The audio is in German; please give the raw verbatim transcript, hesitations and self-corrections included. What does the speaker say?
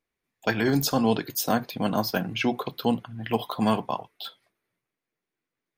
Bei Löwenzahn wurde gezeigt, wie man aus einem Schuhkarton eine Lochkammer baut.